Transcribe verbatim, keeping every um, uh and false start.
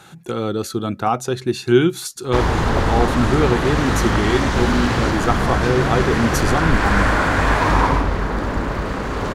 äh, dass du dann tatsächlich hilfst, äh, auf eine höhere Ebene zu gehen, um äh, die Sachverhalte im Zusammenhang